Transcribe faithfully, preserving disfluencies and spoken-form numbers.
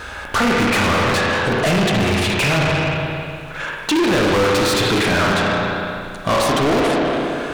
Pray be kind, and aid me if you can. Do you know where it is to be found? Asked the dwarf.